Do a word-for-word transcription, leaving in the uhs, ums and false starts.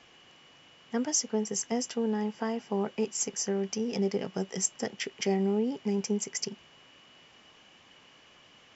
Number sequence IS S two nine five four eight six Zero D and Date of birth IS Third January nineteen sixty